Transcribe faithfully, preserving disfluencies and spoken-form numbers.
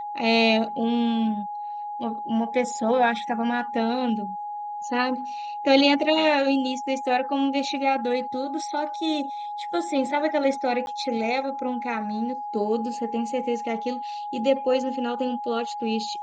é, um, uma, uma pessoa, eu acho que estava matando, sabe? Então ele entra no início da história como investigador e tudo, só que, tipo assim, sabe aquela história que te leva para um caminho todo, você tem certeza que é aquilo, e depois no final tem um plot twist